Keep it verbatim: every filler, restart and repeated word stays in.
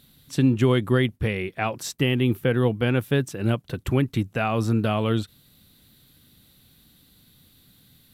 enjoy great pay, outstanding federal benefits, and up to twenty thousand dollars